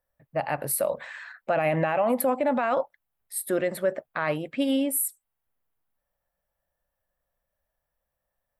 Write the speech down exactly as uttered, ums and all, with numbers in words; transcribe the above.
the episode. But I am not only talking about students with I E Ps,